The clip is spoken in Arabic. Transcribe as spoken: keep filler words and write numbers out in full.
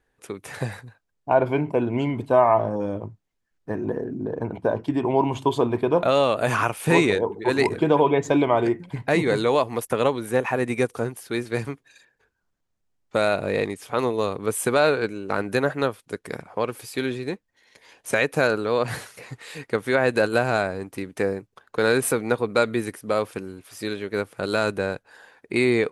توت. عارف انت الميم بتاع آه، ال... ال... انت اكيد الامور مش توصل لكده. اه و- حرفيا بيقول و- لي. وكده هو جاي يسلم عليك. ايوه، اللي هو هم استغربوا ازاي الحاله دي جت قناه السويس، فاهم؟ فيعني سبحان الله. بس بقى اللي عندنا احنا في تك- حوار الفسيولوجي دي، ساعتها اللي هو كان في واحد قال لها انت بتا... كنا لسه بناخد بقى بيزكس بقى في الفسيولوجي وكده، فقال لها ده ايه